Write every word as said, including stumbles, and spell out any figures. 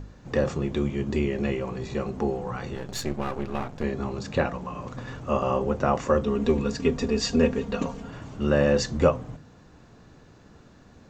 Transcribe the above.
Definitely do your D N A on this young bull right here and see why we locked in on this catalog. Uh, without further ado, let's get to this snippet though. Let's go.